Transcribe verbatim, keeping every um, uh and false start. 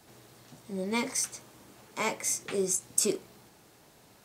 And the next x is two.